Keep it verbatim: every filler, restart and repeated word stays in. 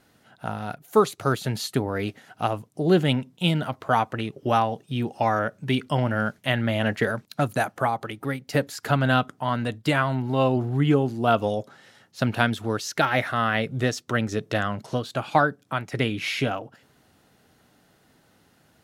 uh, first-person story of living in a property while you are the owner and manager of that property. Great tips coming up on the down low, real level. Sometimes we're sky high. This brings it down close to heart on today's show.